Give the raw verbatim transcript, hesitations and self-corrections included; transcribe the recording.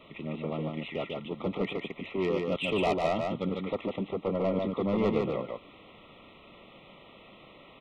finansowania świata, gdzie kontrakt się przepisuje na trzy lata, natomiast kwotki są proponowane tylko na jeden rok.